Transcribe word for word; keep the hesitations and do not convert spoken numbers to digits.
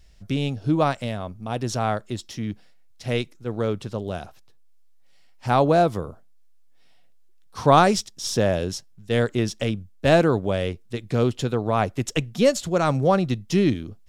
Being who I am, my desire is to take the road to the left. However, Christ says there is a better way that goes to the right. That's against what I'm wanting to do,